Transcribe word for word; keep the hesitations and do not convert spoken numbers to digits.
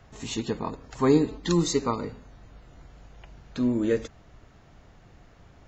fichier qui apparaît. Vous voyez, tout c'est pareil. Tout, il y a tout.